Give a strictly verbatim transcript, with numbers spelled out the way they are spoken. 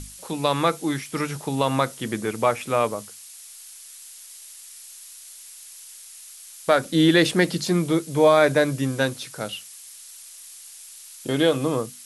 kullanmak uyuşturucu kullanmak gibidir. Başlığa bak. Bak, iyileşmek için du- dua eden dinden çıkar. Görüyorsun değil mi?